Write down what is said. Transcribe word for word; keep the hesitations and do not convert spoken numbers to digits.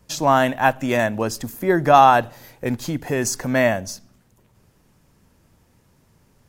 line at the end was to fear God and keep His commands.